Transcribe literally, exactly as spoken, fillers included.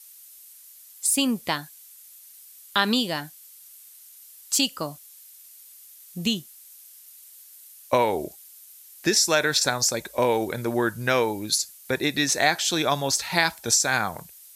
cinta, amiga, chico, di. O. This letter sounds like O in the word nose, but it is actually almost half the sound.